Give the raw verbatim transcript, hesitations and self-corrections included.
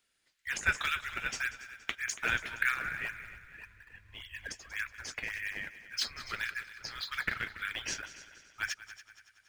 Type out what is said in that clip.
Esta escuela primera sed está enfocada en, en, en, en estudiantes, que es una manera, es una escuela que regulariza